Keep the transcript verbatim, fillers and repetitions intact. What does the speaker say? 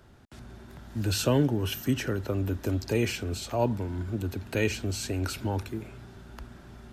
The song was featured on The Temptations' album The Temptations Sing Smokey.